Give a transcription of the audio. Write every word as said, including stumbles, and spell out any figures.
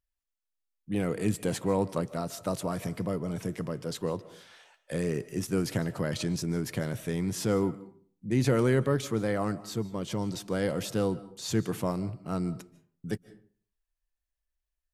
you know, is Discworld, like that's that's what I think about when I think about Discworld, uh, is those kind of questions and those kind of themes. So these earlier books where they aren't so much on display are still super fun, and the